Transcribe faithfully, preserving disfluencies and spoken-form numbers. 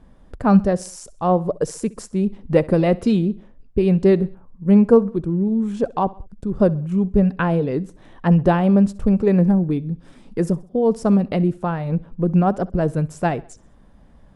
Countess of sixty, décolleté, painted, wrinkled with rouge up to her drooping eyelids, and diamonds twinkling in her wig, is a wholesome and edifying, but not a pleasant sight.